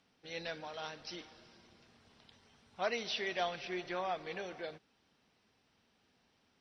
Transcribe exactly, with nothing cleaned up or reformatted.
မြင်တယ်မလားကြည့်ဟောဒီရွှေတောင်ရွှေကျော်ကမင်းတို့အတွက်